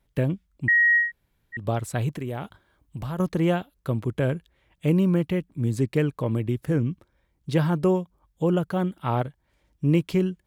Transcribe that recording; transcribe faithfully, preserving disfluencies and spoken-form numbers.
ᱢᱤᱫᱴᱟᱝ ᱵᱟᱨ ᱥᱟᱹᱦᱤᱛ ᱨᱮᱭᱟᱜ ᱵᱷᱟᱨᱚᱛ ᱨᱮᱭᱟᱜ computer animated musical comedy film ᱡᱟᱦᱟᱸ ᱫᱚ ᱚᱞᱟᱠᱟᱱ ᱟᱨ ᱱᱤᱠᱷᱤᱞ